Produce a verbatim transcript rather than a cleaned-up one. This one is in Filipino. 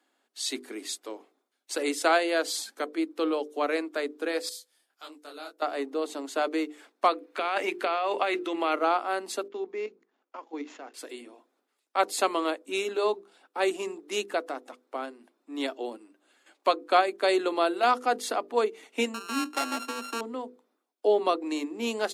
si Kristo. Sa Isaias Kapitulo forty-three, ang talata ay dos, ang sabi, pagka ikaw ay dumaraan sa tubig, ako'y sa sa iyo. At sa mga ilog ay hindi ka tatakpan niyaon. Pagka ika'y lumalakad sa apoy, hindi ka natutunog o magniningas